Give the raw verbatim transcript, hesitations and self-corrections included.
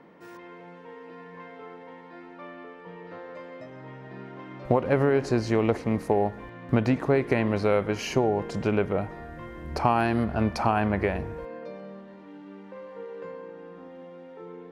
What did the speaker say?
Whatever it is you're looking for, Madikwe Game Reserve is sure to deliver, time and time again.